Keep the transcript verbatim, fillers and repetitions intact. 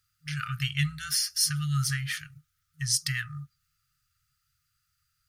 of the Indus civilization is dim.